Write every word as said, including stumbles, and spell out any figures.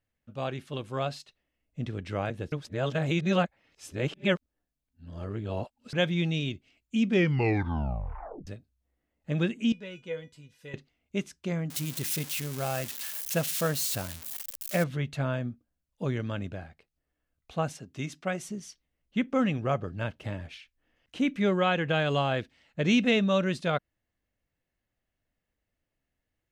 a body full of rust into a drive that whatever you need, eBay Motor. And with eBay Guaranteed Fit, it's guaranteed to fit your ride the first time, every time, or your money back. Plus, at these prices, you're burning rubber, not cash. Keep your ride or die alive at ebay motors dot com.